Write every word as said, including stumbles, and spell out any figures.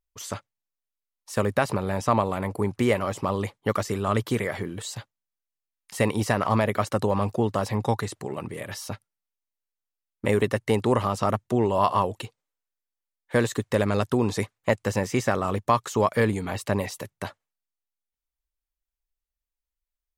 Se oli täsmälleen samanlainen kuin pienoismalli, joka sillä oli kirjahyllyssä. Sen isän Amerikasta tuoman kultaisen kokispullon vieressä. Me yritettiin turhaan saada pulloa auki. Hölskyttelemällä tunsi, että sen sisällä oli paksua öljymäistä nestettä.